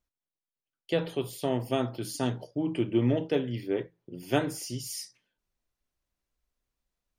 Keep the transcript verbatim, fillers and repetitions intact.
quatre cent vingt-cinq route de Montalivet, vingt-six